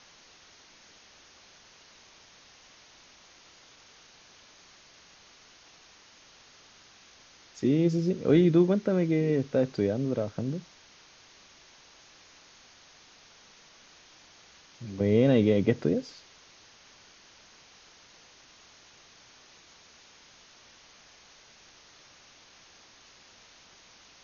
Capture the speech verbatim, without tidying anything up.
Sí, sí, sí. Oye, y tú cuéntame que estás estudiando, trabajando. Buena, ¿y qué, qué estudias?